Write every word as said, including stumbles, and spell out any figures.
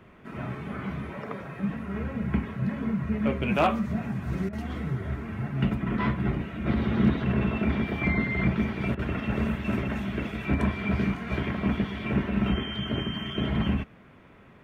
Open it up.